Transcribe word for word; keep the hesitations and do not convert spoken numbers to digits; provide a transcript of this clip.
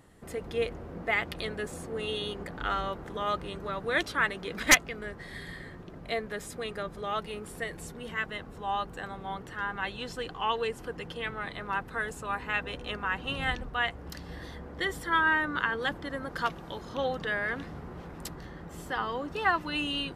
to get back in the swing of vlogging. Well, we're trying to get back in the in the swing of vlogging since we haven't vlogged in a long time. I usually always put the camera in my purse or have it in my hand, but this time I left it in the cup holder. So yeah, we